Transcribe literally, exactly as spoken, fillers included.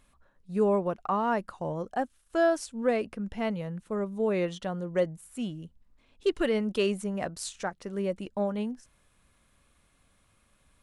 You're what I call a first-rate companion for a voyage down the Red Sea," he put in, gazing abstractedly at the awnings.